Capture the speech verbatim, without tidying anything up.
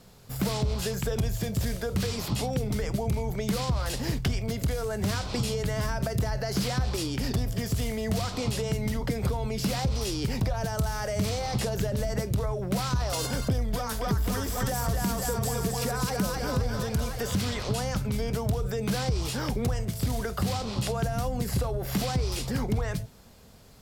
Phones as I listen to the bass boom, it will move me on, keep me feeling happy in a habitat that's shabby. If you see me walking, then you can call me Shaggy. Got a lot of hair cause I let it grow wild. Been rock rock freestyle since I was a child. Underneath the street lamp, middle of the night. Went to the club but I only saw a fight. Went